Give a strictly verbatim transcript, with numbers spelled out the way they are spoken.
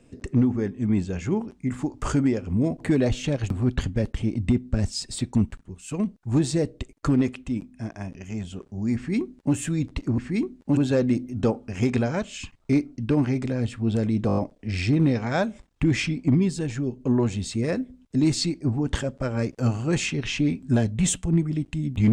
Nouvelle mise à jour, il faut premièrement que la charge de votre batterie dépasse cinquante pour cent. Vous êtes connecté à un réseau Wi-Fi. Ensuite, Wi-Fi, vous allez dans Réglages et dans Réglages, vous allez dans Général, touchez Mise à jour logiciel. Laissez votre appareil rechercher la disponibilité du